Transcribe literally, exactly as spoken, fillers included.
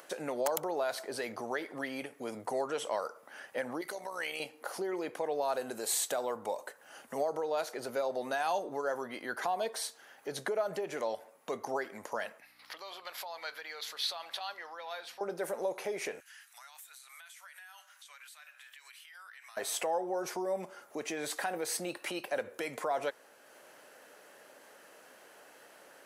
Noir Burlesque is a great read with gorgeous art. Enrico Marini clearly put a lot into this stellar book. Noir Burlesque is available now wherever you get your comics. It's good on digital, but great in print. For those who have been following my videos for some time, you'll realize we're in a different location. My office is a mess right now, so I decided to do it here in my Star Wars room, which is kind of a sneak peek at a big project.